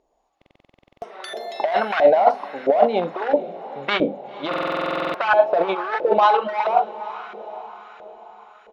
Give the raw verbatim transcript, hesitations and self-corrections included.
n minus one into D, ये सभी को मालूम होगा।